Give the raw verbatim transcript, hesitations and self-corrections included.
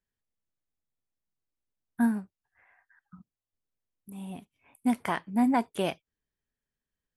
うん。ねえ。なんか、なんだっけ。